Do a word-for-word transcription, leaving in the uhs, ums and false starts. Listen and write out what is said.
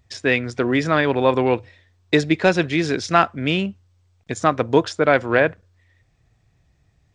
things, the reason I'm able to love the world is because of Jesus. It's not me. It's not the books that I've read.